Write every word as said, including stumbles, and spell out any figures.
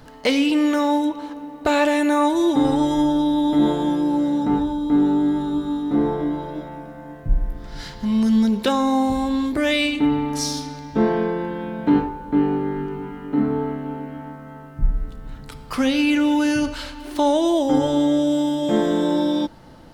Ain't nobody know. And when the dawn breaks, the cradle will fall.